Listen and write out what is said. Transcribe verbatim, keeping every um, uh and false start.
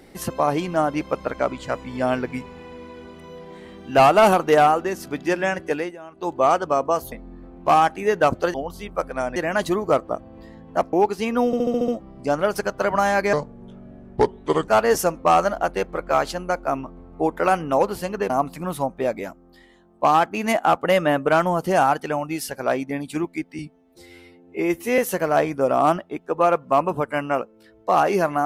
ਸਿਪਾਹੀ ਨਾਂ ਦੀ ਪੱਤਰਕਾ ਵੀ ਛਾਪੀ ਜਾਣ ਲੱਗੀ। ਲਾਲਾ ਹਰਦਿਆਲ ਦੇ ਸਵਿਟਜ਼ਰਲੈਂਡ ਚਲੇ ਜਾਣ ਤੋਂ ਬਾਅਦ ਬਾਬਾ ਸਿੰਘ ਪਾਰਟੀ ਦੇ ਦਫ਼ਤਰ ਕੌਣ ਸੀ ਭਕਨਾ ਨੇ ਰਹਿਣਾ ਸ਼ੁਰੂ ਕਰਤਾ ਤਾਂ ਭੋਗ ਸਿੰਘ ਨੂੰ ਜਨਰਲ ਸਕੱਤਰ ਬਣਾਇਆ ਗਿਆ। ਪੱਤਰਕਾਰ ਦੇ ਸੰਪਾਦਨ ਅਤੇ ਪ੍ਰਕਾਸ਼ਨ ਦਾ ਕੰਮ ਕੋਟਲਾ ਨੌਧ ਸਿੰਘ ਦੇ ਰਾਮ ਸਿੰਘ ਨੂੰ ਸੌਂਪਿਆ ਗਿਆ। ਪਾਰਟੀ ਨੇ ਆਪਣੇ ਮੈਂਬਰਾਂ ਨੂੰ ਹਥਿਆਰ ਚਲਾਉਣ ਦੀ ਸਿਖਲਾਈ ਦੇਣੀ ਸ਼ੁਰੂ ਕੀਤੀ। ਇਸੇ ਸਿਖਲਾਈ ਦੌਰਾਨ ਇੱਕ ਵਾਰ ਬੰਬ ਫਟਣ ਨਾਲ ਭਾਈ ਹਰਨਾਮ